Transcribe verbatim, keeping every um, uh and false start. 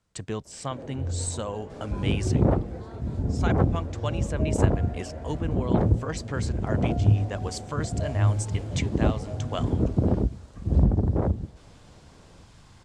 to build something so amazing. Cyberpunk twenty seventy-seven is an open-world, first-person R P G that was first announced in two thousand twelve.